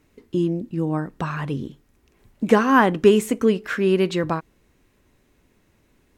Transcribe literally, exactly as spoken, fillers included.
in your body. God basically created your body.